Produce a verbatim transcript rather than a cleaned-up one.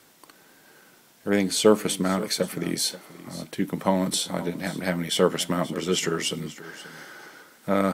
Everything's surface mount except for these uh, two components. I didn't happen to have any surface mount resistors, and uh,